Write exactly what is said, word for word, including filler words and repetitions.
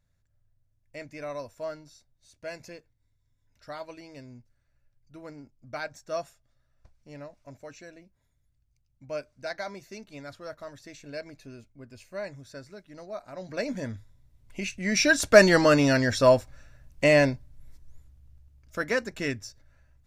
emptied out all the funds, spent it, traveling and doing bad stuff, you know, unfortunately. But that got me thinking. That's where that conversation led me to this, with this friend who says, look, you know what? I don't blame him. He sh- you should spend your money on yourself and forget the kids.